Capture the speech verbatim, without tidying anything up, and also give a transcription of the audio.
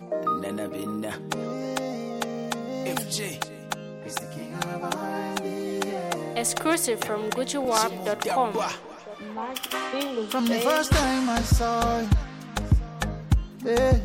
Nana Binda F J exclusive from Gucci Warp dot com. From the first time I saw you, yeah,